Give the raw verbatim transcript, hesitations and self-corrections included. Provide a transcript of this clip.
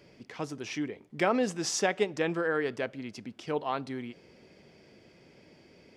because of the shooting. Gum is the second Denver area deputy to be killed on duty.